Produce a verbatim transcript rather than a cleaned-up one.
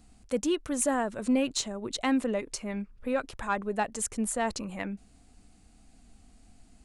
The deep reserve of nature which enveloped him, preoccupied with that disconcerting him.